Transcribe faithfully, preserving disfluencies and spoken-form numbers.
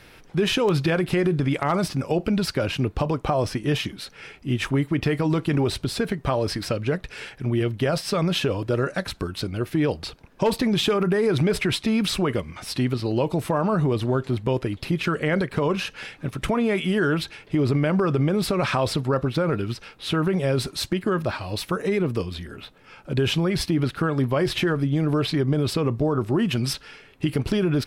This show is dedicated to the honest and open discussion of public policy issues. Each week we take a look into a specific policy subject, and we have guests on the show that are experts in their fields. Hosting the show today is Mister Steve Swigum. Steve is a local farmer who has worked as both a teacher and a coach, and for twenty-eight years, he was a member of the Minnesota House of Representatives, serving as Speaker of the House for eight of those years. Additionally, Steve is currently Vice Chair of the University of Minnesota Board of Regents. He completed his